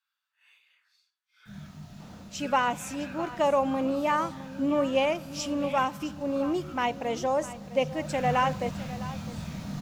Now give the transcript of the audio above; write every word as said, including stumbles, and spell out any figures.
Și vă asigur că România nu e și nu va fi cu nimic mai prejos decât celelalte